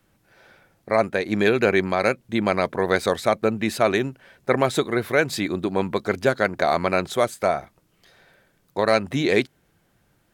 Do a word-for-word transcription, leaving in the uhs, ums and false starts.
Rantai email dari Maret di mana Profesor Sutton disalin termasuk referensi untuk mempekerjakan keamanan swasta. Koran The Age